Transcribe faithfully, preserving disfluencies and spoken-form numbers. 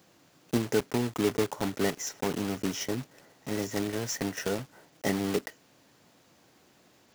Interpol Global Complex for Innovation, Alexandra Central and Lic